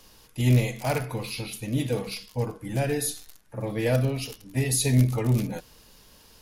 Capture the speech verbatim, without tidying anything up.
Tiene arcos sostenidos por pilares rodeados de semicolumnas.